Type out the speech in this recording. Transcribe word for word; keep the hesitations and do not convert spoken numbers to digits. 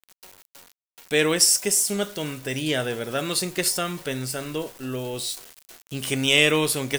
Pero es que es una tontería, de verdad. No sé en qué están pensando los ingenieros o en qué